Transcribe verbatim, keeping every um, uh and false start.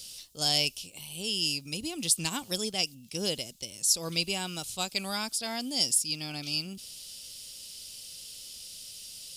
like, hey, maybe I'm just not really that good at this, or maybe I'm a fucking rock star in this, you know what I mean?